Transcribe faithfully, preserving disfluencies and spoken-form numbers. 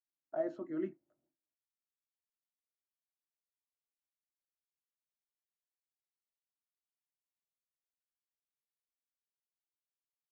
a eso que olí.